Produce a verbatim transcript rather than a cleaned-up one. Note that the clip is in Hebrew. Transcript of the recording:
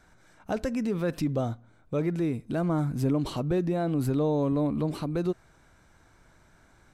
אל תגידי וטי בא, ואגיד לי, למה? זה לא מכבד יענו, זה לא, לא, לא מכבד אותי.